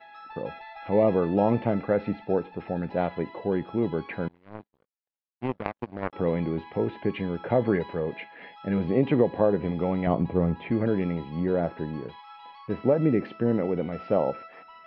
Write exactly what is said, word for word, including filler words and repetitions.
pro. However, longtime Cressey Sports performance athlete Corey Kluber turned around. He adopted Mark Pro into his post-pitching recovery approach, and it was an integral part of him going out and throwing two hundred innings year after year. This led me to experiment with it myself,